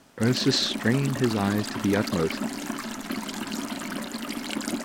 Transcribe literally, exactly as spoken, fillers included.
Ursus strained his eyes to the utmost.